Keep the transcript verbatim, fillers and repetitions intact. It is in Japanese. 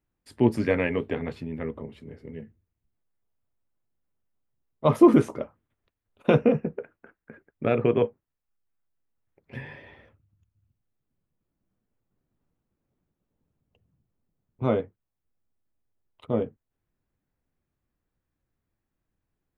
スポーツじゃないのって話になるかもしれないですよね。あ、そうですか。なるほど。はい。はい。